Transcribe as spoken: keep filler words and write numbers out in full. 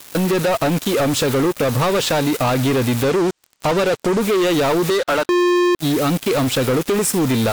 ಪಂದ್ಯದ ಅಂಕಿ ಅಂಶಗಳು ಪ್ರಭಾವಶಾಲಿ ಆಗಿರದಿದ್ದರೂ ಅವರ ಕೊಡುಗೆಯ ಯಾವುದೇ ಅಳತೆ ಈ ಅಂಕಿ ಅಂಶಗಳು ತಿಳಿಸುವುದಿಲ್ಲ.